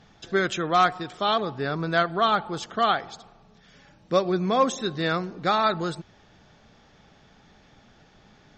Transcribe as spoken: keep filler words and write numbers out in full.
spiritual rock that followed them, and that rock was Christ. But with most of them, God was